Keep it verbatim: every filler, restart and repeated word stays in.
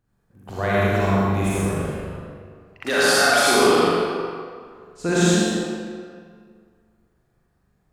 Right from differently. Yes, absolutely. So